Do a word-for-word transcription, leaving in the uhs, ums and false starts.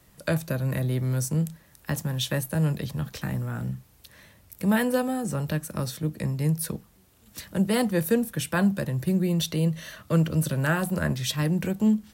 Öfteren erleben müssen, als meine Schwestern und ich noch klein waren. Gemeinsamer Sonntagsausflug in den Zoo. Und während wir fünf gespannt bei den Pinguinen stehen und unsere Nasen an die Scheiben drücken,